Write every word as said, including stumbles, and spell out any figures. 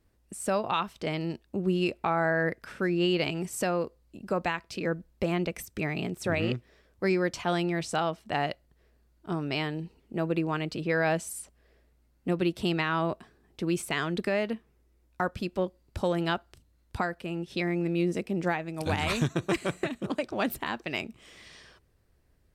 so often we are creating. So go back to your band experience, right? Mm-hmm. Where you were telling yourself that, oh man, nobody wanted to hear us. Nobody came out. Do we sound good? Are people pulling up, parking, hearing the music and driving away? Like, what's happening?